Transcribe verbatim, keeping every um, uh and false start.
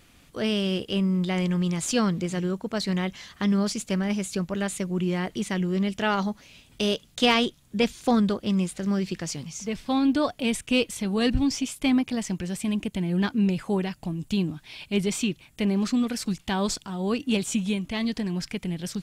Eh, en la denominación de salud ocupacional a nuevo sistema de gestión por la seguridad y salud en el trabajo, eh, ¿qué hay de fondo en estas modificaciones? De fondo es que se vuelve un sistema que las empresas tienen que tener una mejora continua. Es decir, tenemos unos resultados a hoy y el siguiente año tenemos que tener resultados